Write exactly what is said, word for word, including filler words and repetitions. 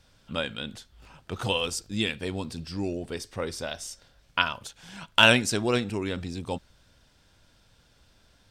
moment because, you know, they want to draw this process out. And I think so what I think Tory M Ps have gone